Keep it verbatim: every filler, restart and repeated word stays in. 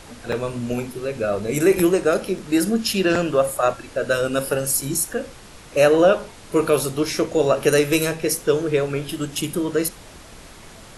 Caramba, muito legal, né? E, e o legal é que mesmo tirando a fábrica da Ana Francisca, ela, por causa do chocolate, que daí vem a questão realmente do título da história.